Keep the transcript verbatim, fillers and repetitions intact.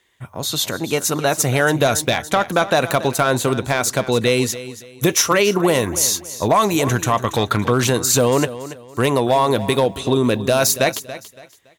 Also starting to get some of that Saharan dust back. Talked about that a couple of times over the past couple of days. The trade winds along the intertropical convergence zone bring along a big old plume of dust. That